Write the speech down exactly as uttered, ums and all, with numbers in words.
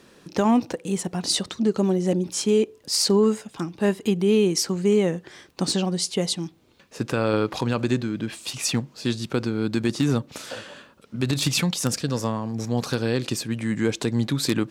tente et ça parle surtout de comment les amitiés sauvent, enfin peuvent aider et sauver euh, dans ce genre de situation. C'est ta première B D de, de fiction, si je dis pas de, de bêtises. B D de fiction qui s'inscrit dans un mouvement très réel qui est celui du, du hashtag MeToo. C'est le